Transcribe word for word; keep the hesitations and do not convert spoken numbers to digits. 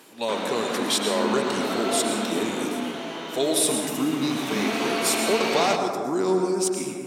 La Country star Ricky Folsom again with Folsom Fruity Favorites, fortified with real whiskey.